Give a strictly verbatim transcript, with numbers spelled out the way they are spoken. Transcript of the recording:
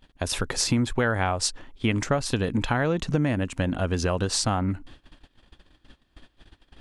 As for Kasim's warehouse, he entrusted it entirely to the management of his eldest son.